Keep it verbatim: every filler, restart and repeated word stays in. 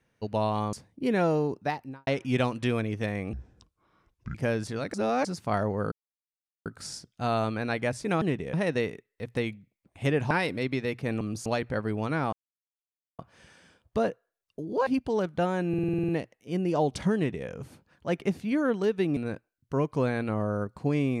bombs. You know, that night you don't do anything because you're like, oh, this is fireworks. Um, and I guess, you know, hey, they if they hit it high, maybe they can wipe everyone out. But what people have done in the alternative, like if you're living in Brooklyn or Queens,